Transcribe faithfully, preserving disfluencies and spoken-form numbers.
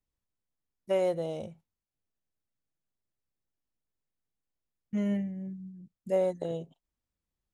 네네. 음, 네네.